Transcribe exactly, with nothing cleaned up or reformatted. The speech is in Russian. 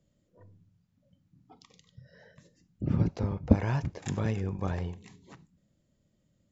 фотоаппарат баю бай